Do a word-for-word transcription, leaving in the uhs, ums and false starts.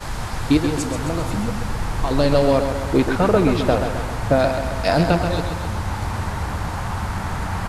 إذا استثمرنا فيه الله ينور ويتخرج يشتغل. فأنت